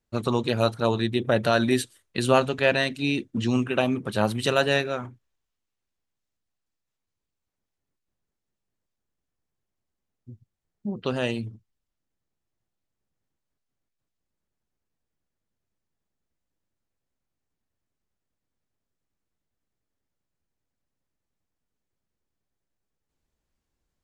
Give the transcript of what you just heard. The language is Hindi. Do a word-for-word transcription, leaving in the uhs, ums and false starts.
फसलों की हालत खराब होती थी। पैंतालीस, इस बार तो कह रहे हैं कि जून के टाइम में पचास भी चला जाएगा। वो तो है ही।